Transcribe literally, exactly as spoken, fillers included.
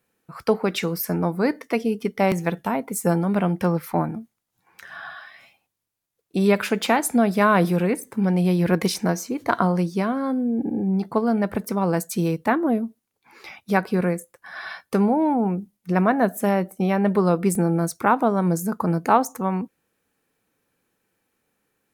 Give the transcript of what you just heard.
Хто хоче усиновити таких дітей, звертайтеся за номером телефону. І якщо чесно, я юрист, у мене є юридична освіта, але я ніколи не працювала з цією темою як юрист. Тому для мене це, я не була обізнана з правилами, з законодавством.